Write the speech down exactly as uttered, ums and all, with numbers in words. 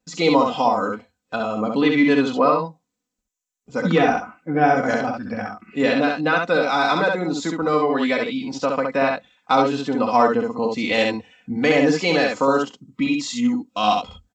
this game on hard. Um, I believe you did as well. Is that yeah, that okay. I it down. Yeah, not not the. I, I'm not doing the supernova where you got to eat and stuff like that. I was just doing the hard difficulty, and man, this game at first beats you up.